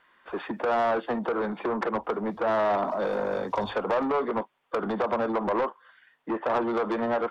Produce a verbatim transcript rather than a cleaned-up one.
necesita esa intervención que nos permita eh, conservarlo y que nos permita ponerlo en valor. Y estas ayudas vienen a